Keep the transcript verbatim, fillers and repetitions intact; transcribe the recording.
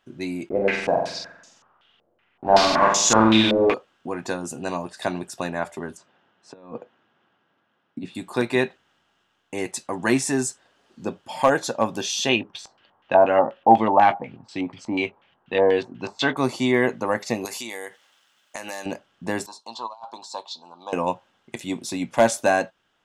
the intersect. Now I'll show you what it does, and then I'll kind of explain afterwards. So if you click it, it erases the parts of the shapes that are overlapping. So you can see there's the circle here, the rectangle here, and then there's this interlapping section in the middle. If you so you press that,